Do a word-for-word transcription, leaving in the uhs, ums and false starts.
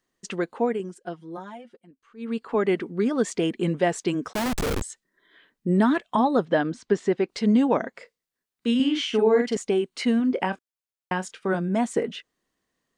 recordings of live and pre-recorded real estate investing classes, not all of them specific to Newark. Be sure to stay tuned after for a message